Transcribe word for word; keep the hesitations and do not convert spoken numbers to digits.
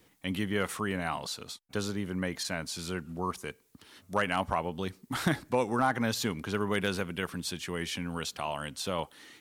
and give you a free analysis. Does it even make sense? Is it worth it? Right now, probably. But we're not going to assume because everybody does have a different situation and risk tolerance. So